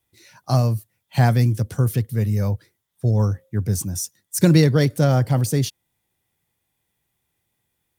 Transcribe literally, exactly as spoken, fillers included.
of having the perfect video for your business. It's going to be a great uh, conversation.